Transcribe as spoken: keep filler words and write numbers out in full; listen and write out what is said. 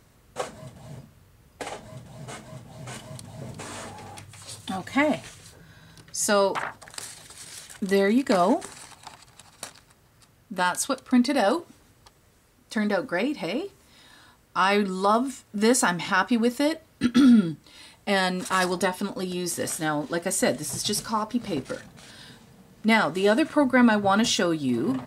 Okay, so there you go. That's what printed out. Turned out great, hey? I love this. I'm happy with it. And I will definitely use this. Now, like I said, this is just copy paper. Now, the other program I want to show you